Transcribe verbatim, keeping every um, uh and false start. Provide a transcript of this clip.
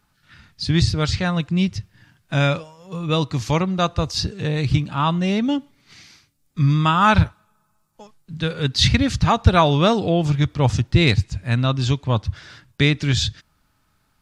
Ze wisten waarschijnlijk niet uh, welke vorm dat, dat uh, ging aannemen. Maar de, het schrift had er al wel over geprofeteerd. En dat is ook wat Petrus